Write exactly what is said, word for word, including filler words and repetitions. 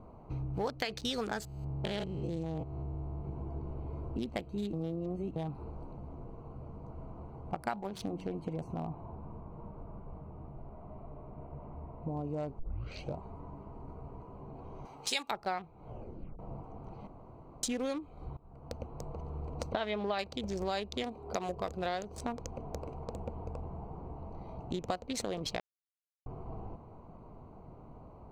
Вот такие у нас и такие ниндзя. Пока больше ничего интересного. Моя душа. Всем пока. Тируем. Ставим лайки, дизлайки, кому как нравится. И подписываемся.